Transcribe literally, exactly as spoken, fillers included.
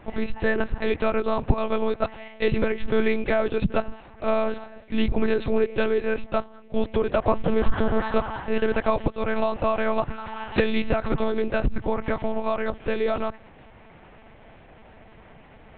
Omisteenä, eli tarjotaan palveluita esimerkiksi pylin käytöstä, ää, liikkumisen suunnittelemisesta, kulttuuritapahtumista, ja mitä kauppatorilla on tarjolla. Sen lisäksi toimin tässä korkeakouluharjoittelijana